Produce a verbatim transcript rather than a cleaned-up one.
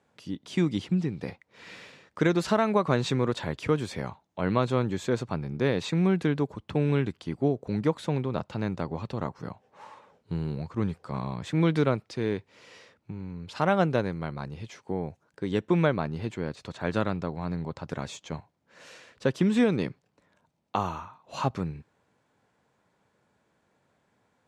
기, 키우기 힘든데 그래도 사랑과 관심으로 잘 키워주세요. 얼마 전 뉴스에서 봤는데 식물들도 고통을 느끼고 공격성도 나타낸다고 하더라고요. 음, 그러니까 식물들한테 음, 사랑한다는 말 많이 해주고 그 예쁜 말 많이 해줘야지 더 잘 자란다고 하는 거 다들 아시죠? 자, 김수현님. 아, 화분.